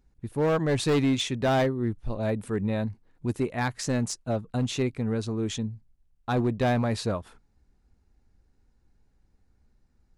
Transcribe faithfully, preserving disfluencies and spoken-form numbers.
Before Mercedes should die, replied Ferdinand, with the accents of unshaken resolution, I would die myself.